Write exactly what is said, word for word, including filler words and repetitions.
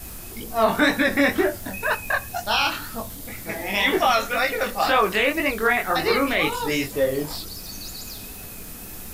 Oh. Stop. You paused. I could have paused. So David and Grant are roommates these days.